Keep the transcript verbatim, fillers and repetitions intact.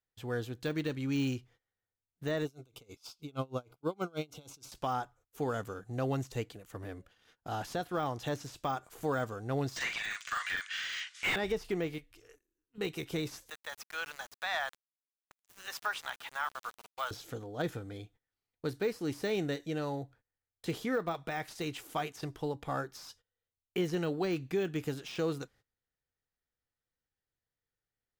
Whereas with W W E, that isn't the case. You know, like Roman Reigns has his spot forever. No one's taking it from him. Uh, Seth Rollins has his spot forever. No one's taking it from him. And I guess you can make a, make a case that that's good and that's bad. This person, I cannot remember who it was for the life of me, was basically saying that, you know, to hear about backstage fights and pull-aparts is in a way good because it shows that